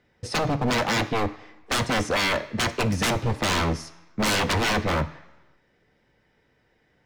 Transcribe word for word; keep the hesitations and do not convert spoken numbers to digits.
Some people may argue that is uh, that exemplifies my behavior.